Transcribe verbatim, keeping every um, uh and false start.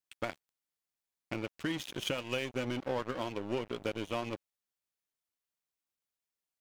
fat. And the priest shall lay them in order on the wood that is on the